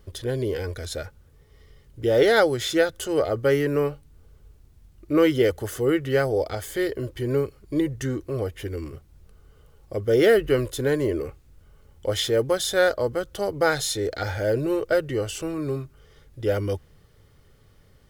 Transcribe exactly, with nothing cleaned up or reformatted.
ntenani ankasa. Beaeɛ a wɔhyia too aba yi no no yɛ Koforidua wɔ afe mpenu ne du nwɔtwe no mu. Ɔbɛyɛ dwamtenani no, ɔhyɛ bɔ sɛ ɔbɛtɔ baase ahanu aduɔson num de ama